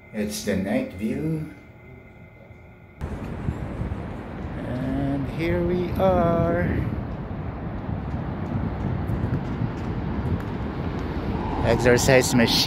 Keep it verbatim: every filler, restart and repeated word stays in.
It's the night view. And here we are. Exercise machine.